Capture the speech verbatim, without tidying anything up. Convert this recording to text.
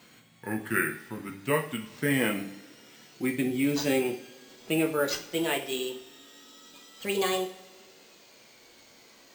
Okay, for the ducted fan, we've been using Thingiverse Thing I D three nine